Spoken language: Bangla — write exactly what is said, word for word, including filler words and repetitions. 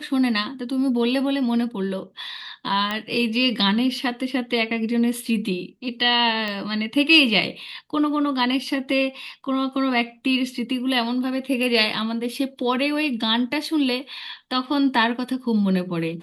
শোনে না, তো তুমি বললে বলে মনে পড়লো। আর এই যে গানের সাথে সাথে এক একজনের স্মৃতি, এটা মানে থেকেই যায়। কোনো কোনো গানের সাথে কোনো কোনো ব্যক্তির স্মৃতিগুলো এমনভাবে থেকে যায় আমাদের, সে পরে ওই গানটা শুনলে তখন তার কথা খুব মনে পড়ে।